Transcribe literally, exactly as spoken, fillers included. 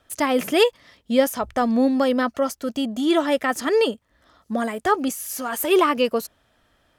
स्टाइल्सले यस हप्ता मुम्बईमा प्रस्तुति दिइरहेका छन् नि। मलाई त विश्वासै लागेको